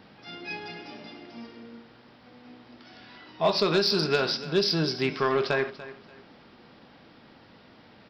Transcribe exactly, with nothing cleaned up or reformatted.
Also, this is the this is the prototype.